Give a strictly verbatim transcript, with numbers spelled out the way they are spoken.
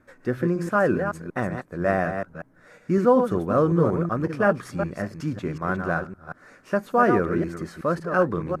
deafening silence and the lab. He is also well known on the club scene as D J Mandla. Hlatshwayo released his first album in